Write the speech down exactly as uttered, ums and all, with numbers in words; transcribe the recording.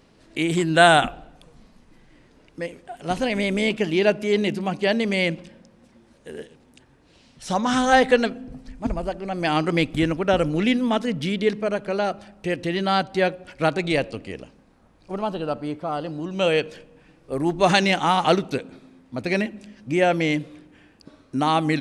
ඒ හින්දා මේ ලස්සන මේ මේක ලියලා තියෙන්නේ එතුමා කියන්නේ මේ සමහර කරන මට මතක් වුණා මේ ආණ්ඩුව මේ කියනකොට අර මුලින් මත ජී ඩී එල් පෙර කළා ටෙලිනාට්‍යයක් රට ගියත්තු කියලා. ඔබට මතකද අපි ඒ කාලේ මුල්ම රූපවාහිනිය ආ අලුත මතකනේ ගියා මේ නාමිල්